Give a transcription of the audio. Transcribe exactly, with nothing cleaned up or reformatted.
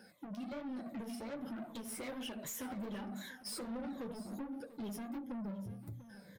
Guylaine Lefebvre et Serge Sardella sont membres du groupe Les Indépendants.